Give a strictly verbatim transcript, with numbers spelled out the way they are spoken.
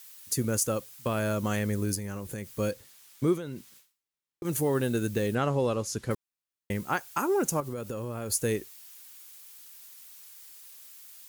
too messed up by uh, Miami losing, I don't think. But moving moving forward into the day, not a whole lot else to cover. I, I want to talk about the Ohio State